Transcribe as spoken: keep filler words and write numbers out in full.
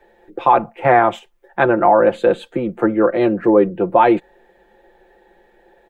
podcast, and an R S S feed for your Android device.